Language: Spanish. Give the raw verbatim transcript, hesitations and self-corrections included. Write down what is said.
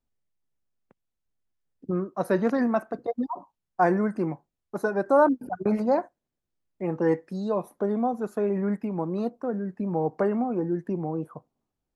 Mm, O sea, yo soy el más pequeño al último. O sea, de toda mi familia, entre tíos, primos, yo soy el último nieto, el último primo y el último hijo.